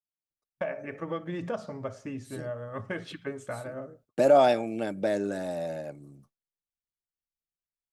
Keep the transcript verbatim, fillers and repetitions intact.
Eh, le probabilità sono bassissime, Sì. a volerci pensare. Sì. Vabbè. Però è un bel, ehm,